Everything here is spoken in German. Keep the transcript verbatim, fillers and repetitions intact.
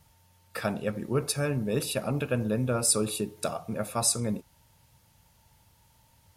Kann er beurteilen, welche anderen Länder solche Datenerfassungen